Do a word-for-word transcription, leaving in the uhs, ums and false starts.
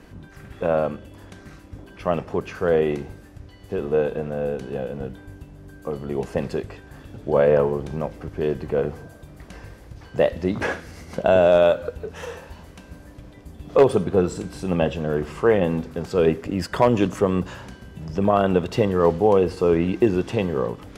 um, trying to portray Hitler in a yeah, in an overly authentic way. I was not prepared to go that deep. Uh, also because it's an imaginary friend, and so he, he's conjured from the mind of a ten-year-old boy, so he is a ten-year-old.